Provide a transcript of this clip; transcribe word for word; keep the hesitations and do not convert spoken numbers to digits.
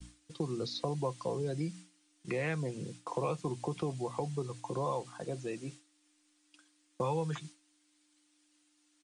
الصلبة القوية دي جاية من قراءته الكتب وحب للقراءة وحاجات زي دي، فهو مش